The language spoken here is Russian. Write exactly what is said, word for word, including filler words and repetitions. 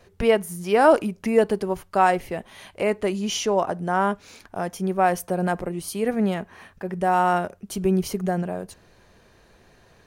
пец сделал, и ты от этого в кайфе. Это еще одна а, теневая сторона продюсирования, когда тебе не всегда нравится.